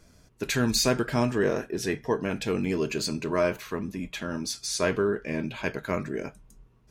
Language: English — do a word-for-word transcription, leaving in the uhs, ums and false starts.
The term cyberchondria is a portmanteau neologism derived from the terms cyber and hypochondria.